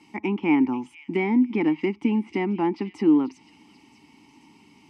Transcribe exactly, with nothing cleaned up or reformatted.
and candles. Then get a fifteen stem bunch of tulips.